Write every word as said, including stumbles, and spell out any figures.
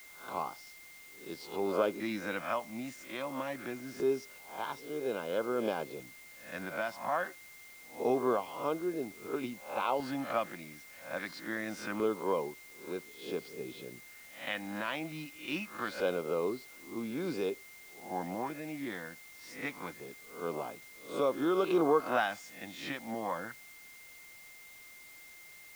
costs. It's tools like these that have helped me scale my businesses faster than I ever imagined. And the best part? Over one hundred thirty thousand companies have experienced similar growth with ShipStation. And ninety-eight percent of those who use it for more than a year stick with it for life. So if you're looking to work less and ship more,